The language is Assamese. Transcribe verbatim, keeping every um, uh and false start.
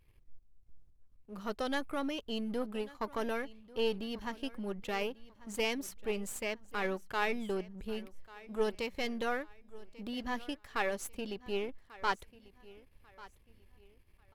ঘটনাক্ৰমে ইণ্ডো গ্ৰীকসকলৰ এই দ্বিভাষিক মুদ্ৰাই জেমছ প্ৰিনছেপ আৰু কাৰ্ল লুডভিগ গ্ৰোটেফেণ্ডৰ দ্বিভাষিক খাৰষ্ঠী লিপিৰ পাঠ